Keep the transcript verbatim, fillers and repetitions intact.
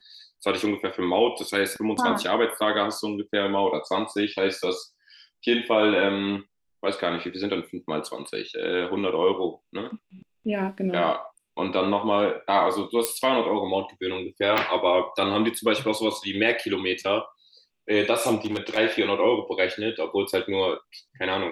Das hatte ich ungefähr für Maut. Das heißt, fünfundzwanzig Ah, Arbeitstage hast du ungefähr immer oder zwanzig. Heißt das auf jeden Fall, ähm, weiß gar nicht, wie viel sind dann fünf mal zwanzig? Äh, hundert Euro, ne? ja, genau. Ja, und dann nochmal, ja, also du hast zweihundert Euro Mautgebühren ungefähr, aber dann haben die zum Beispiel auch sowas wie Mehrkilometer. Äh, das haben die mit dreihundert, vierhundert Euro berechnet, obwohl es halt nur, keine Ahnung,